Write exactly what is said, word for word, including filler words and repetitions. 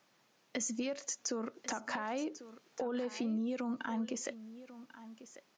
Es wird zur Takai-Olefinierung eingesetzt.